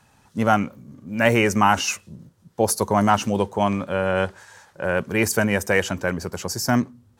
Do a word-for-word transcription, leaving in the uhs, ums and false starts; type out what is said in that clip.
Nyilván nehéz más posztokon vagy más módokon ö, ö, részt venni, ez teljesen természetes, azt hiszem.